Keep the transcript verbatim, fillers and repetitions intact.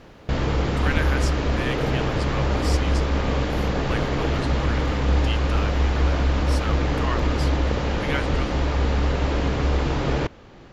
Brenna has some big feelings about this season. Like, always wanted to go deep dive into that. So, regardless, hope you guys enjoy.